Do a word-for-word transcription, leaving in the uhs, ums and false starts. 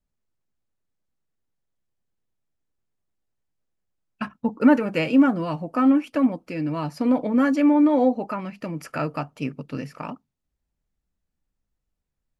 あ、ほ、待って待って、今のは他の人もっていうのは、その同じものを他の人も使うかっていうことですか？